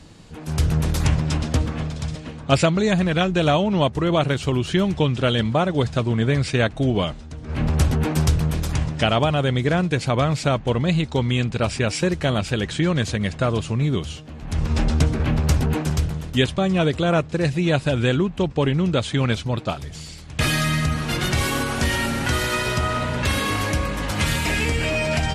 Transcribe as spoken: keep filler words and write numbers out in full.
Asamblea General de la ONU aprueba resolución contra el embargo estadounidense a Cuba. Caravana de migrantes avanza por México mientras se acercan las elecciones en Estados Unidos. Y España declara tres días de luto por inundaciones mortales.